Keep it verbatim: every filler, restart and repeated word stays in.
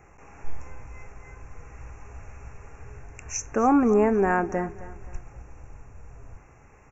Что мне надо?